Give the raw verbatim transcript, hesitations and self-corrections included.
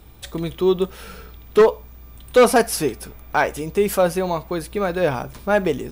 Comi tudo. Tô, tô satisfeito. Ai, tentei fazer uma coisa aqui, mas deu errado. Mas beleza.